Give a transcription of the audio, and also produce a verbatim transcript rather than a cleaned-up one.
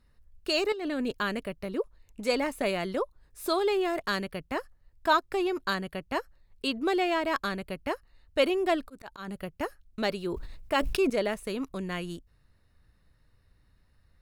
కేరళలోని ఆనకట్టలు, జలాశయాల్లో సోలైయార్ ఆనకట్ట, కాక్కయం ఆనకట్ట, ఇడ్మలయార ఆనకట్ట, పెరింగల్కుత ఆనకట్ట మరియు కక్కి జలాశయం ఉన్నాయి.